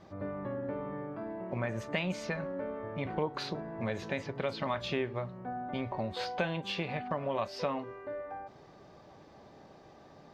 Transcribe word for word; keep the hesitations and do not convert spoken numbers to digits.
Uma existência em fluxo, uma existência transformativa, em constante reformulação.